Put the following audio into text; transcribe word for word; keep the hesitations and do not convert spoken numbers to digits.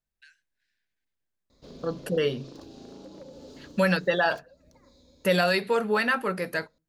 Ok. Bueno, te la, te la doy por buena porque te